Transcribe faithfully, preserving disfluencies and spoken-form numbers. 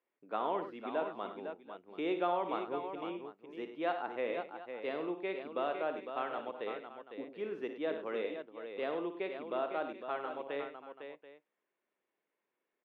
গাঁৱৰ যিবিলাক মানুহ সেই গাঁৱৰ মানুহখিনি যেতিয়া আহে তেওঁলোকে কিবা এটা লিখাৰ নামতে উকিল যেতিয়া ধৰে তেওঁলোকে কিবা এটা লিখাৰ নামতে